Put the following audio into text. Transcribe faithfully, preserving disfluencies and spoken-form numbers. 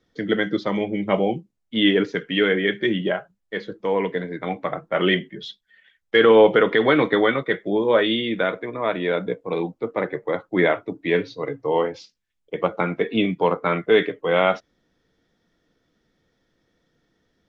Simplemente usamos un jabón y el cepillo de dientes y ya, eso es todo lo que necesitamos para estar limpios. Pero, pero qué bueno, qué bueno que pudo ahí darte una variedad de productos para que puedas cuidar tu piel, sobre todo es, es bastante importante de que puedas